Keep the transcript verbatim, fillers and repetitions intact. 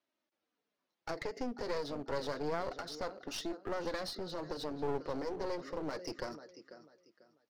Aquest interès empresarial ha estat possible gràcies al desenvolupament de la informàtica.